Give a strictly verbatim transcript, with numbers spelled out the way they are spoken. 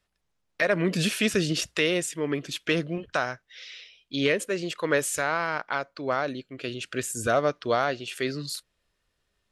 era muito difícil a gente ter esse momento de perguntar. E antes da gente começar a atuar ali com o que a gente precisava atuar, a gente fez uns